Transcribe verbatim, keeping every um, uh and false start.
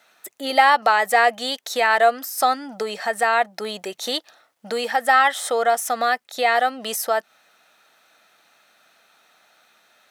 इला बाजागी क्यारम सन् दुई हजार दुईदेखि दुई हजार सोह्रसम्म क्यारम विश्व